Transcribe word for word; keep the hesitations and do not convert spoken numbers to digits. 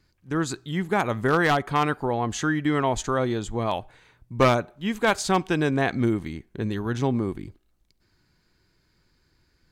there's you've got a very iconic role. I'm sure you do in Australia as well. But you've got something in that movie, in the original movie,